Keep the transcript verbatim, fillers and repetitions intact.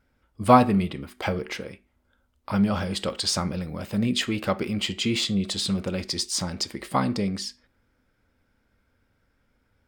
via the medium of poetry. I'm your host, Doctor Sam Illingworth, and each week I'll be introducing you to some of the latest scientific findings,